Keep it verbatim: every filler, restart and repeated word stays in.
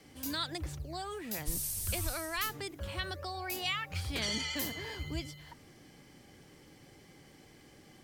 It's not an explosion. It's a rapid chemical reaction, which